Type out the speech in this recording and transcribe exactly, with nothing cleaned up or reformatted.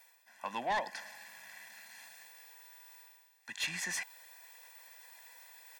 of the world. But Jesus